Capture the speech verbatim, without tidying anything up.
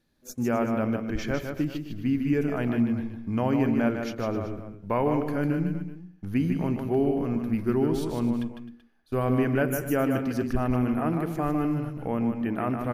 letzten Jahren damit beschäftigt, wie wir einen neuen Melkstall bauen können, wie und wo und wie groß. Und so haben wir im letzten Jahr mit diesen Planungen angefangen und den Antrag